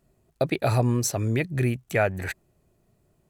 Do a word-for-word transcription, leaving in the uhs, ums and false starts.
अपि अहं सम्यग्रीत्या दृष्